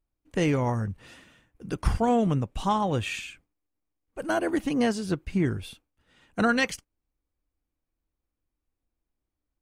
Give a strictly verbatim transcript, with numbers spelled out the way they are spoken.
they are, and the chrome and the polish. But not everything as it appears. And our next